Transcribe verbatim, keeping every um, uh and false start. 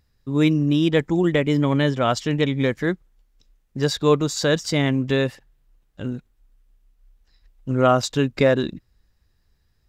we need a tool that is known as raster calculator. Just go to search and uh, raster cal